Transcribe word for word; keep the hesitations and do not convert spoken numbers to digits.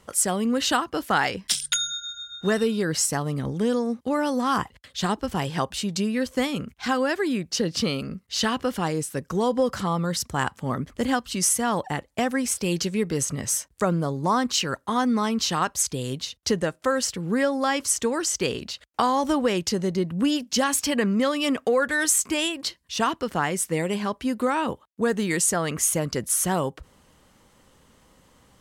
selling with Shopify. Whether you're selling a little or a lot, Shopify helps you do your thing, however you cha-ching. Shopify is the global commerce platform that helps you sell at every stage of your business. From the launch your online shop stage to the first real-life store stage, all the way to the did we just hit a million orders stage. Shopify's there to help you grow. Whether you're selling scented soap